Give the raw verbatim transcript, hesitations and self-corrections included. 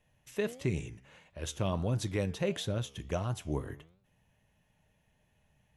fifteen, as Tom once again takes us to God's Word.